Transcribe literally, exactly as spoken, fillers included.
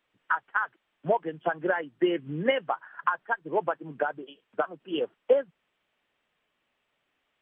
attacked Morgan Tsvangirai. They've never attacked Robert Mugabe, ZANU P F. As